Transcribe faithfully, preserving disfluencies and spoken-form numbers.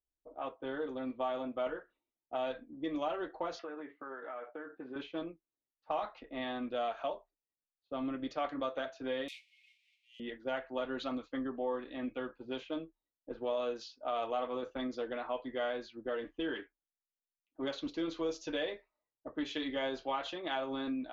out there to learn the violin better. Uh, getting a lot of requests lately for uh, third position talk and uh, help. So I'm going to be talking about that today. The exact letters on the fingerboard in third position, as well as uh, a lot of other things that are going to help you guys regarding theory. We have some students with us today. I appreciate you guys watching. Adeline